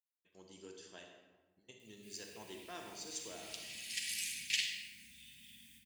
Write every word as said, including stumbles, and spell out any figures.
répondit Godfrey, mais ne nous attendez pas avant ce soir.